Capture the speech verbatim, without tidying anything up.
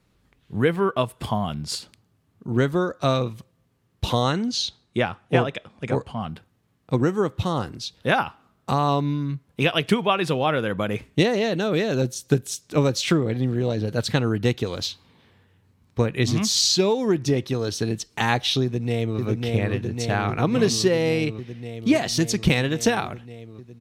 River of Ponds. River of Ponds? Yeah, yeah, or, like a, like or, a pond. A river of ponds. Yeah. Um, you got like two bodies of water there, buddy. Yeah, yeah, no, yeah, that's that's. Oh, that's true. I didn't even realize that. That's kind of ridiculous. But is mm-hmm. it so ridiculous that it's actually the name of the a name Canada of the town? I'm going to say yes, it's a Canada town.